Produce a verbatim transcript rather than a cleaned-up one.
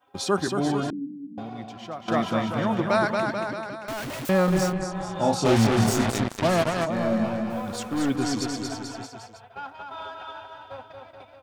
The circuit board. Everything on the back. And also, you can see flat and the screw. This is